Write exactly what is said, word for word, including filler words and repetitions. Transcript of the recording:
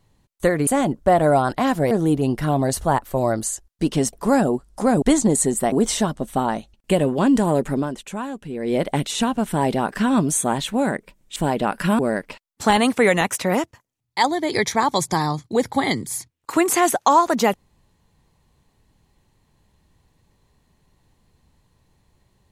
thirty percent better on average leading commerce platforms. Because grow, grow businesses that with Shopify. Get a one dollar per month trial period at shopify.com slash work. Shopify dot com work. Planning for your next trip? Elevate your travel style with Quince. Quince has all the jet